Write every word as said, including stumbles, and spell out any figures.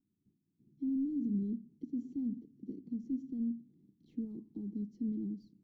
and amazingly, it's a scent that consistent throughout all their terminals.